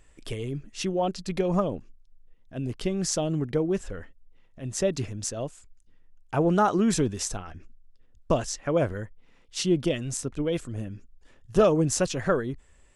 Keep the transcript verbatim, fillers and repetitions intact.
came, she wanted to go home, and the king's son would go with her, and said to himself, "I will not lose her this time." But, however, she again slipped away from him, though in such a hurry